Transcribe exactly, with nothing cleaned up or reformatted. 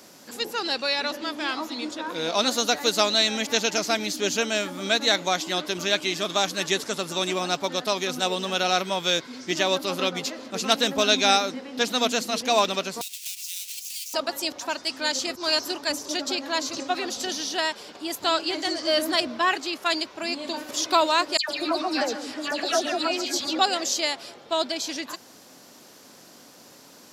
Zachwycone, bo ja rozmawiałam z nimi przed chwilą. One są zachwycone i myślę, że czasami słyszymy w mediach właśnie o tym, że jakieś odważne dziecko zadzwoniło na pogotowie, znało numer alarmowy, wiedziało co zrobić. Właśnie na tym polega też nowoczesna szkoła, nowoczesna. Obecnie w czwartej klasie, moja córka jest w trzeciej klasie i powiem szczerze, że jest to jeden z najbardziej fajnych projektów w szkołach. Jak mogą mówić, dzieci boją się podejść, jeżeli